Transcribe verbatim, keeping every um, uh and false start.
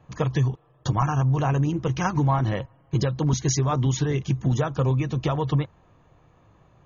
करते हो? तुम्हारा रब्बुल आलमीन पर क्या गुमान है कि जब तुम उसके सिवा दूसरे की पूजा करोगे तो क्या वो तुम्हें